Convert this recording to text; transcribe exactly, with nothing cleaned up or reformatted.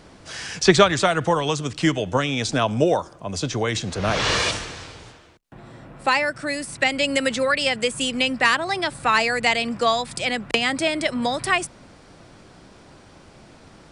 six on your side reporter Elizabeth Kubel bringing us now more on the situation tonight. Fire crews spending the majority of this evening battling a fire that engulfed an abandoned multi